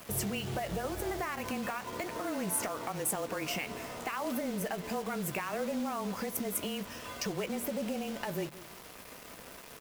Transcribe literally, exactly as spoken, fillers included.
this week, but those in the Vatican got an early start on the celebration. Thousands of pilgrims gathered in Rome Christmas Eve to witness the beginning of the